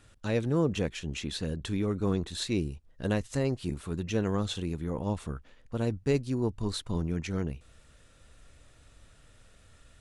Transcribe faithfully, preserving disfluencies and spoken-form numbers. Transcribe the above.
"I have no objection," she said, "to your going to sea, and I thank you for the generosity of your offer, but I beg you will postpone your journey."